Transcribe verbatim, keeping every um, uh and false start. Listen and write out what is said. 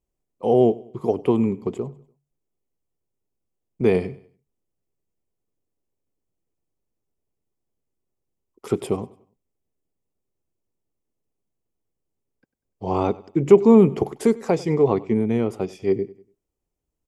어, 그 어떤 거죠? 네, 그렇죠. 와, 조금 독특하신 것 같기는 해요, 사실.